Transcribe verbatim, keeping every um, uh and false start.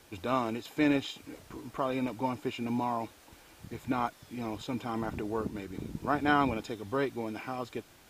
It's done. It's finished. Probably end up going fishing tomorrow. If not, you know, sometime after work maybe. Right now I'm going to take a break, go in the house, get